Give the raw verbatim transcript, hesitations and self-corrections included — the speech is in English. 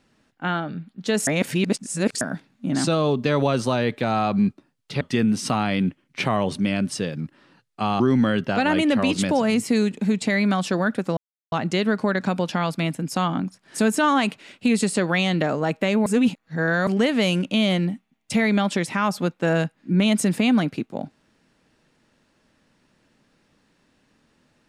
Um, just you know. So there was like um, didn't sign Charles Manson. Uh, rumored that, but I like, mean, the Charles Beach Manson. Boys, who who Terry Melcher worked with a lot, did record a couple Charles Manson songs. So it's not like he was just a rando. Like they were her living in Terry Melcher's house with the Manson family people.